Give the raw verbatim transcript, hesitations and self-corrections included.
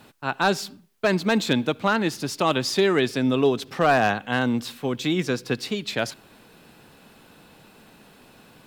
Uh, as Ben's mentioned, the plan is to start a series in the Lord's Prayer and for Jesus to teach us